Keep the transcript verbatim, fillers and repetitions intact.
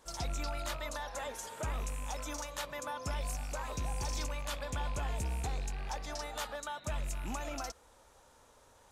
I just went up in my price. I just went up in my price. I just went up in my price. I just went up in my price. Money, my